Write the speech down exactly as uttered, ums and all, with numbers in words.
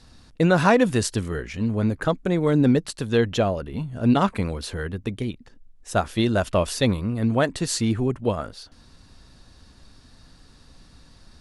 In the height of this diversion, when the company were in the midst of their jollity, a knocking was heard at the gate. Safie left off singing and went to see who it was.